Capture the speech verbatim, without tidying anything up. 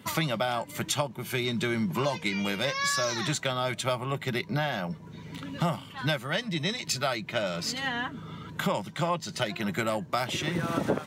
Think about photography and doing vlogging with it, so we're just going over to have a look at it now. Oh, never ending, isn't it, today, Kirst? Yeah. God, the cards are taking a good old bashing.